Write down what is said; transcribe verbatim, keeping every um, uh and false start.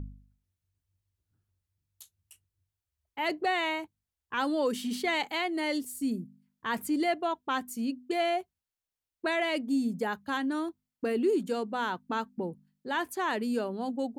Ẹgbẹ́ àwọn òṣìṣẹ́ N L C àti Labour Party gbé pẹ́rẹ́gì ìjà kaná pẹ̀lú ìjọba àpapọ̀ látàrí ọ̀wọ́ngógó